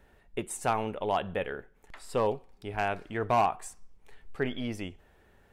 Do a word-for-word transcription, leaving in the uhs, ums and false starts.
it sounds a lot better. So you have your box. Pretty easy.